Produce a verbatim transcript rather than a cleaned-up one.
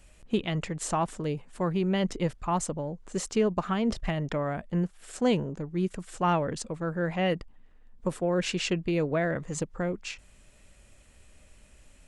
He entered softly, for he meant, if possible, to steal behind Pandora and fling the wreath of flowers over her head before she should be aware of his approach.